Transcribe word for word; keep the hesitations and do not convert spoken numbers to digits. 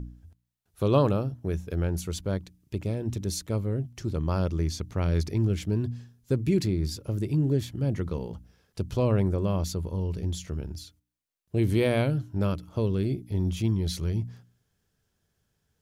Vallona, with immense respect, began to discover, to the mildly surprised Englishman, the beauties of the English madrigal, deploring the loss of old instruments. Rivière, not wholly ingeniously,